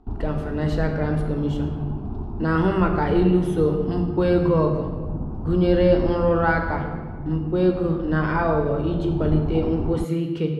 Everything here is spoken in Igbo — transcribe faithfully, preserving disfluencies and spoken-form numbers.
ka Financial Crimes Commission na-ahụ maka ịlụso mpụ ego ọgụ, gụnyere nrụrụ aka, mpụ ego na aghụghọ iji kwalite nkwụsi ike.